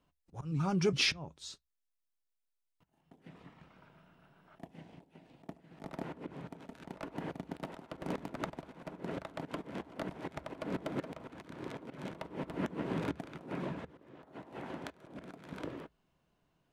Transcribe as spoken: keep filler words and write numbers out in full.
one hundred shots.